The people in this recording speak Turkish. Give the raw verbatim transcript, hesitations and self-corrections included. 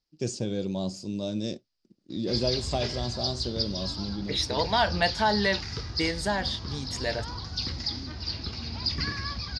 de severim aslında. Hani özellikle Psytrance falan severim aslında bir İşte noktada. onlar metalle benzer beatlere.